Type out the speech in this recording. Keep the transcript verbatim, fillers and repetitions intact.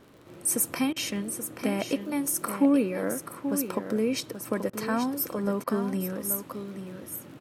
Suspension, the Ignace Courier was published for the town's local news.